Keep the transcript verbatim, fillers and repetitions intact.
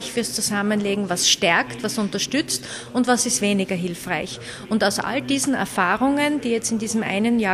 fürs Zusammenlegen, was stärkt, was unterstützt und was ist weniger hilfreich. Und aus all diesen Erfahrungen, die jetzt in diesem einen Jahr